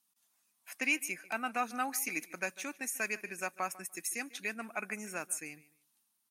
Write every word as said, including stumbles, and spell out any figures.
В-третьих, она должна усилить подотчетность Совета Безопасности всем членам Организации.